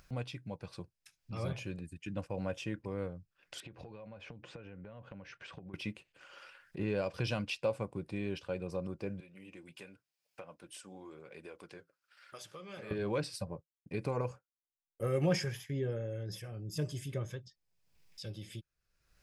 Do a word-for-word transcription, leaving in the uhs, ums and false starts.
Informatique, moi, perso. Ah Des ouais? études, des études d'informatique, ouais. Tout ce qui est programmation, tout ça, j'aime bien. Après, moi, je suis plus robotique. Et après, j'ai un petit taf à côté. Je travaille dans un hôtel de nuit les week-ends. Faire un peu de sous, euh, aider à côté. Ah, c'est pas mal, hein. Et ouais, c'est sympa. Et toi alors? Euh, moi, je suis euh, sci- scientifique, en fait. Scientifique.